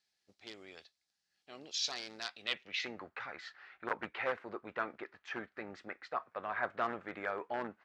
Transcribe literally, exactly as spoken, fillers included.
period. Now, I'm not saying that in every single case. You've got to be careful that we don't get the two things mixed up, but I have done a video on